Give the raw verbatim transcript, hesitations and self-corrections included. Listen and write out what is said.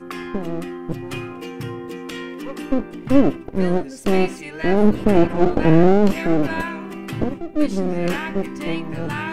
Build the space you left, you're allowed. Wishing that I could take the life.